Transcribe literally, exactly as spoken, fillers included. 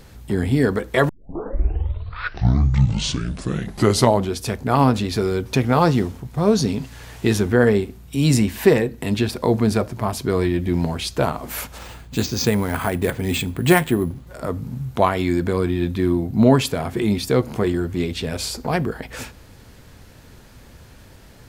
you're here, but every do the same thing. So it's all just technology. So the technology you're proposing is a very easy fit and just opens up the possibility to do more stuff. Just the same way a high-definition projector would uh, buy you the ability to do more stuff, and you still play your V H S library.